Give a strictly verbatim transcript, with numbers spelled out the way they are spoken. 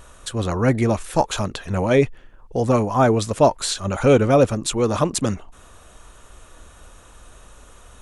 It was a regular fox hunt, in a way, although I was the fox and a herd of elephants were the huntsmen.